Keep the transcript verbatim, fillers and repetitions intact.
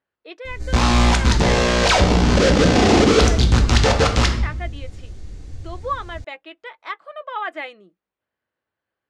এটা একদম টাকা দিয়েছি, তবু আমার প্যাকেটটা এখনো পাওয়া যায়নি।